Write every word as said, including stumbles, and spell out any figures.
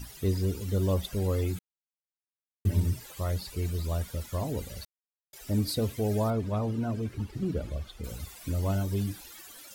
is the love story, and Christ gave his life up for all of us. And so for why why would not we continue that love story? You know, why not we